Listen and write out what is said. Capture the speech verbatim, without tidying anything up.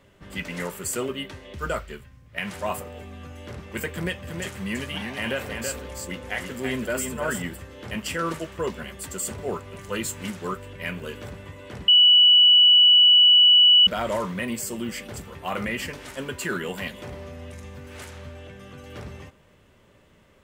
keeping your facility productive and profitable. With a commit, commit community and ethics, we actively invest in our youth and charitable programs to support the place we work and live. About our many solutions for automation and material handling.